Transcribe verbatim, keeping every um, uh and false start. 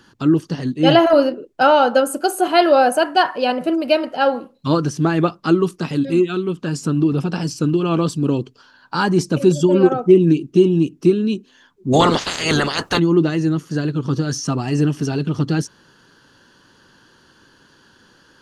قال له افتح يا الايه. لهوي، اه ده بس قصة حلوة صدق، يعني فيلم جامد قوي. اه ده اسمعي بقى، قال له افتح مم. الايه، قال له افتح الصندوق ده، فتح الصندوق لقى راس مراته. قعد ايه يستفزه ده يقول له يا رب. اقتلني اقتلني اقتلني. وهو المحقق اللي معاه التاني يقول له ده عايز ينفذ عليك الخطيئه السبعه، عايز ينفذ عليك الخطيئه